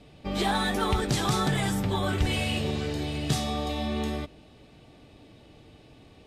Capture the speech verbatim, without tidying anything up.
Ya no llores por mí.